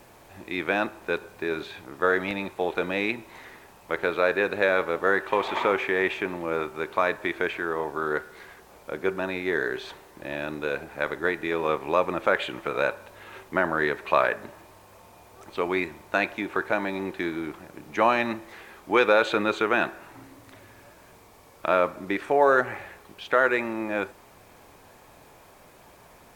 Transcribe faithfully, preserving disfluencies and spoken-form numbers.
event that is very meaningful to me, because I did have a very close association with the Clyde P. Fisher over a good many years, and uh, have a great deal of love and affection for that memory of Clyde. So we thank you for coming to join with us in this event. Uh, before starting uh,